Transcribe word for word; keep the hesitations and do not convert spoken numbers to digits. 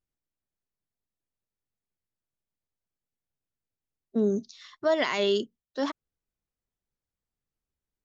Ừ. Với lại tôi